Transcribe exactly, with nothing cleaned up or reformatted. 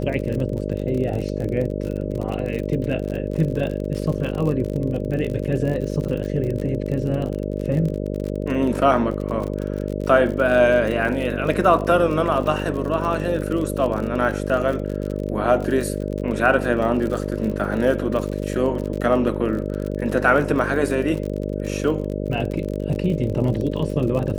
تراعي كلمات مفتاحية، هاشتاجات، مع تبدأ تبدأ السطر الأول يكون بادئ بكذا، السطر الأخير ينتهي بكذا، فاهم؟ امم فاهمك. اه طيب آه يعني انا كده هضطر ان انا اضحي بالراحه عشان الفلوس طبعا، ان انا هشتغل وهدرس ومش عارف هيبقى عندي ضغطة امتحانات وضغطة شغل والكلام ده كله. انت اتعاملت مع حاجه زي دي في الشغل؟ ما أكيد, أكيد أنت مضغوط أصلا لوحدك